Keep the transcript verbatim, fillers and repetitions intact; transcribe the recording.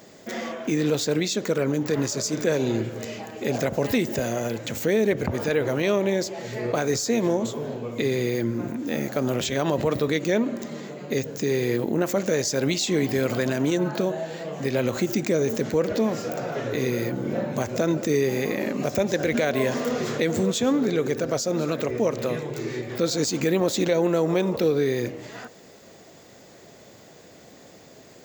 Y de los servicios que realmente necesita el, el transportista, el chofer, el propietario de camiones. Padecemos, eh, eh, cuando nos llegamos a Puerto Quequén, este, una falta de servicio y de ordenamiento de la logística de este puerto eh, bastante, bastante precaria, en función de lo que está pasando en otros puertos. Entonces, si queremos ir a un aumento de